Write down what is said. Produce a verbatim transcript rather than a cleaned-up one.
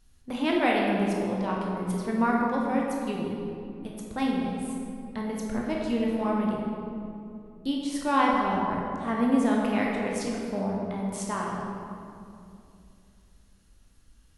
The handwriting of these old documents is remarkable for its beauty, its plainness, and its perfect uniformity. Each scribe, however, having his own characteristic form and style.